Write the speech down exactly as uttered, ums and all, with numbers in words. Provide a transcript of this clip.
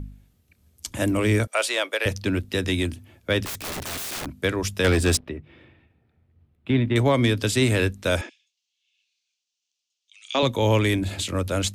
hän oli asiaan perehtynyt tietenkin perusteellisesti. Kiinnitin huomiota siihen, että alkoholin, sanotaan